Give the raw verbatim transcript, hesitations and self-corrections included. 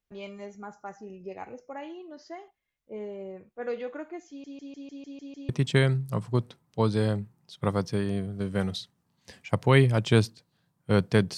también es más fácil llegarles por ahí, nu sé. Eh, pero yo creo que sí. Critice au făcut poze suprafaței de Venus. Și apoi acest uh, TED